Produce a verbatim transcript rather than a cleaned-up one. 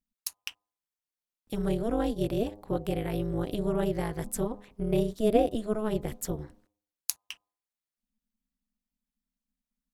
ĩmwe igũrũ wa igĩrĩ kuongerera ĩmwe igũrũ wa ithathatũ nĩ igĩrĩ igũrũ wa ithatũ.